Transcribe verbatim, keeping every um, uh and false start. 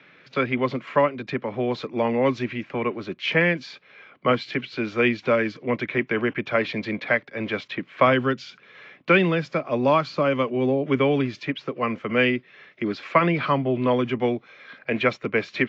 So he wasn't frightened to tip a horse at long odds if he thought it was a chance. Most tipsters these days want to keep their reputations intact and just tip favourites. Dean Lester, a lifesaver with all his tips that won for me. He was funny, humble, knowledgeable, and just the best tipster.